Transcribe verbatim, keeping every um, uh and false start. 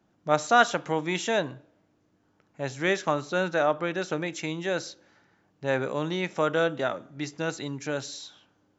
but such a provision has raised concerns that operators will make changes that will only further their business interests